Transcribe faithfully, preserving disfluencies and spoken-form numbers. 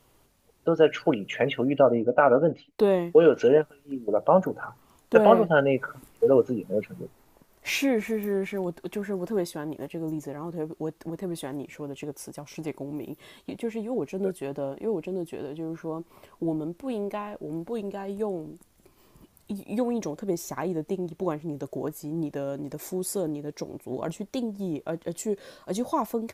都在处理全球遇到的一个大的问题。对，我有责任和义务来帮助他。在帮助他的那一刻，觉得我自己没有成就。是是是是，我就是我特别喜欢你的这个例子，然后特别我我特别喜欢你说的这个词叫世界公民，也就是因为我真的觉得，因为我真的觉得就是说，我们不应该，我们不应该用用一种特别狭义的定义，不管是你的国籍、你的你的肤色、你的种族，而去定义，而而去而去划分